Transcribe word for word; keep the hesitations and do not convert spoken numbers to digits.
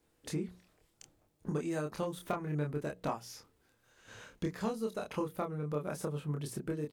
but you have a close family member that does. Because of that close family member that suffers from a disability,